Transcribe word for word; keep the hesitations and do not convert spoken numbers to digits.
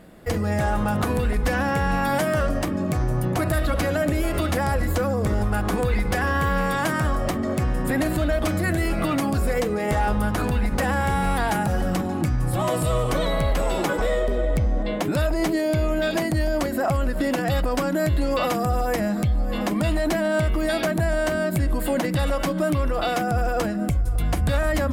Anyway, I'ma cool it down. Kutachokela nikutali so I'ma cool it down. Sinifuna kuti nikuluze iwe I'ma cool it down. So so loving you, loving you is the only thing I ever wanna do, oh yeah. Kumenya na kuyamba na sikufundika loko pangono awe.